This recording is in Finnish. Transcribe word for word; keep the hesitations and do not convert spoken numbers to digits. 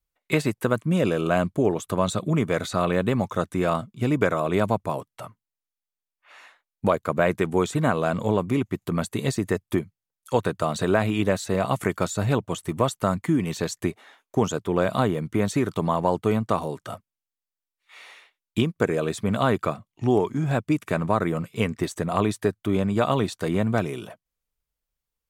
esittävät mielellään puolustavansa universaalia demokratiaa ja liberaalia vapautta. Vaikka väite voi sinällään olla vilpittömästi esitetty, otetaan se Lähi-idässä ja Afrikassa helposti vastaan kyynisesti, kun se tulee aiempien siirtomaavaltojen taholta. Imperialismin aika luo yhä pitkän varjon entisten alistettujen ja alistajien välille.